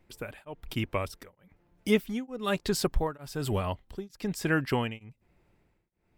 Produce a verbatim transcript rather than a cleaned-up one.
that help keep us going. If you would like to support us as well, please consider joining